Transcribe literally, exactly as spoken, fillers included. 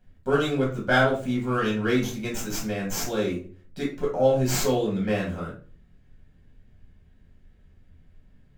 Burning with the battle fever and enraged against this man Slade, Dick put all his soul in the manhunt.